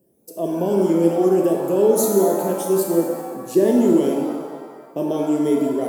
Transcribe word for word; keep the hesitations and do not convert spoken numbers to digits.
among you in order that those who are, catch this word, genuine among you may be recognized.